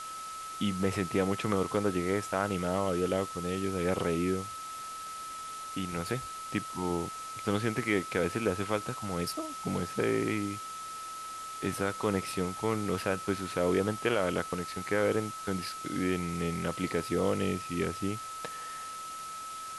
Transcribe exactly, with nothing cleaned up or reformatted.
Y me sentía mucho mejor cuando llegué, estaba animado, había hablado con ellos, había reído. Y no sé, tipo, ¿usted no siente que, que a veces le hace falta como eso? Como ese, esa conexión con, o sea, pues, o sea, obviamente la, la conexión que va a haber en, en, dis- en- en aplicaciones y así,